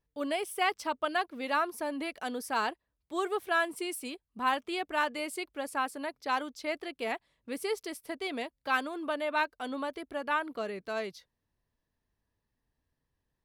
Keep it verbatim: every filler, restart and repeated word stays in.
उन्नैस सए छप्पनक विराम सन्धिक अनुसार, पूर्व फ्रांसीसी भारतीय प्रादेशिक प्रशासनक चारू क्षेत्रकेँ विशिष्ट स्थितिमे कानून बनयबाक अनुमति प्रदान करैत अछि।